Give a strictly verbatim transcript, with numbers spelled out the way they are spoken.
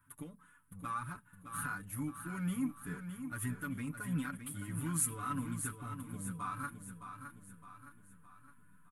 barra Rádio Uninter. A gente também está em arquivos lá no uninter ponto com barra